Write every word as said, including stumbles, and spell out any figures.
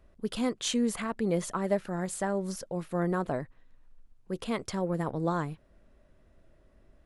We can't choose happiness either for ourselves or for another. We can't tell where that will lie.